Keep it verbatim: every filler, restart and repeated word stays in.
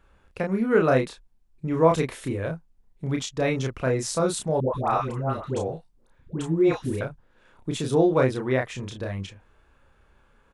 Can we relate neurotic fear, in which danger plays so small a part in our law, to real fear, which is always a reaction to danger?